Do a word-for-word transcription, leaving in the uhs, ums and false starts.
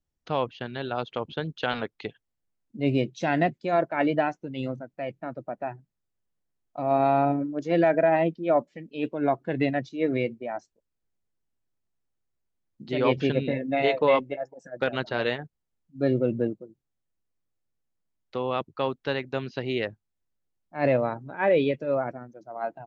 Option है last option, Chanakya. देखिए, चाणक्य और कालिदास तो नहीं हो सकता, इतना तो पता है। आ, मुझे लग रहा है कि ऑप्शन ए को लॉक कर देना चाहिए, वेद व्यास को। जी, चलिए ठीक ऑप्शन है, फिर मैं ए को आप वेद व्यास के साथ करना चाह जाऊंगा। रहे हैं? बिल्कुल बिल्कुल। तो आपका उत्तर एकदम सही है। अरे वाह, अरे ये तो आसान सा सवाल था।